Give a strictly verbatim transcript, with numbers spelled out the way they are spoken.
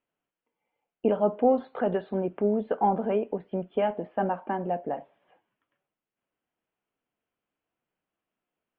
Il repose près de son épouse Andrée au cimetière de Saint-Martin-de-la-Place.